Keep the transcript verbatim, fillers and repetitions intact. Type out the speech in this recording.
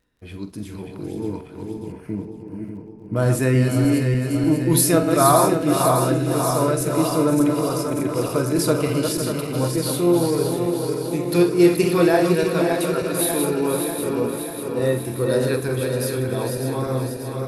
Junto de robô. Mas aí o, o central que fala de só essa questão da manipulação que ele pode fazer, só que é restrito com uma pessoa. E ele tem que olhar diretamente para a pessoa. É, tem que olhar diretamente para a pessoa.